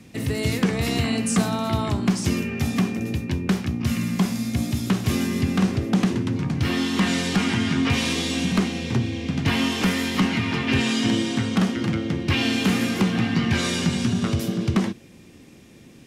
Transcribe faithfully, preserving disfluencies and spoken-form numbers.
Favorite songs.